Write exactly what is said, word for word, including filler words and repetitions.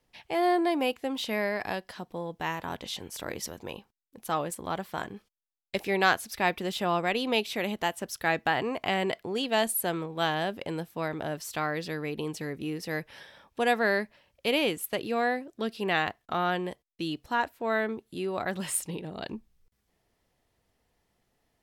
And I make them share a couple bad audition stories with me. It's always a lot of fun. If you're not subscribed to the show already, make sure to hit that subscribe button and leave us some love in the form of stars or ratings or reviews or whatever it is that you're looking at on the platform you are listening on.